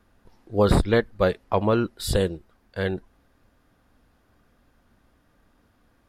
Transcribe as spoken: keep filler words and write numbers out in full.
was led by Amal Sen and